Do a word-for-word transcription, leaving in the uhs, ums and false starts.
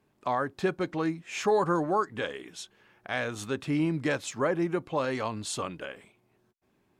are typically shorter work days as the team gets ready to play on Sunday.